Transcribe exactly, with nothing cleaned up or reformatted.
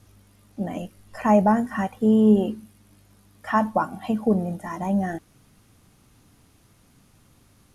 ไหนใครบ้างคะที่คาดหวังให้คุณนินจาได้งาน